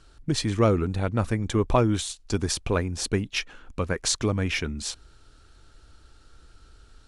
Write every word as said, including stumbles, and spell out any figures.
Missus Rowland had nothing to oppose to this plain speech but exclamations.